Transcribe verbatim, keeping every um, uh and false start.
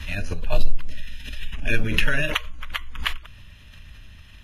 That's a puzzle. And we turn it